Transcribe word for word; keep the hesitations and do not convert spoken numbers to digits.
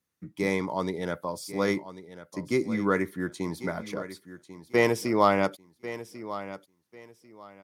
game on the N F L slate on the N F L to get you ready for your team's matchups, fantasy lineups, fantasy lineups, fantasy lineups.